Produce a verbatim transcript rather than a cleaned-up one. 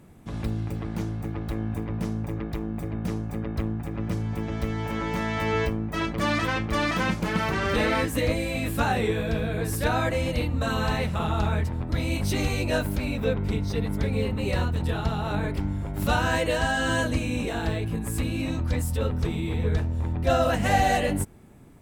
There's a fire starting in my heart, reaching a fever pitch and it's bringing me out the dark. Finally I can see you crystal clear. Go ahead and